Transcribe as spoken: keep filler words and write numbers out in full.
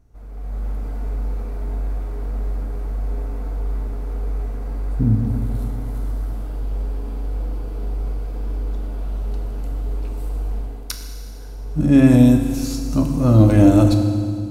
It's not, oh yeah, that's